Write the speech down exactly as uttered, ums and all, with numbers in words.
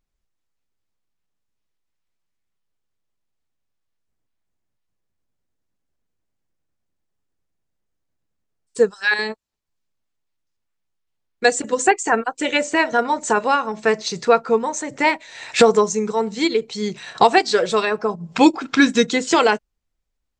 C'est vrai. Bah, c'est pour ça que ça m'intéressait vraiment de savoir, en fait, chez toi, comment c'était, genre dans une grande ville. Et puis, en fait, j'a- j'aurais encore beaucoup plus de questions là.